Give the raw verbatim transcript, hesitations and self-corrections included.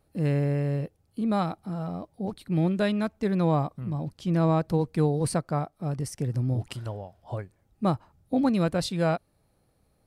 えー、今あ大きく問題になっているのは、うんまあ、沖縄、東京、大阪ですけれども、沖縄、はいまあ、主に私が